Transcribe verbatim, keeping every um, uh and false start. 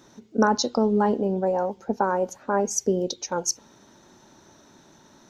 Magical Lightning Rail provides high-speed transport.